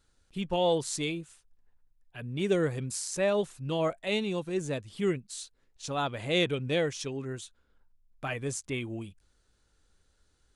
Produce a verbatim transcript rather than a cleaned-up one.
Keep all safe, and neither himself nor any of his adherents shall have a head on their shoulders by this day week.